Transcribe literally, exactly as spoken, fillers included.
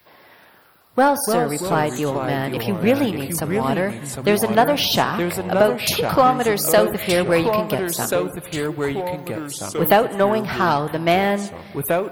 "Well, sir," replied the old man, "if you really need some water, there's another shack about two kilometers south of here where you can get some." Without knowing how, the man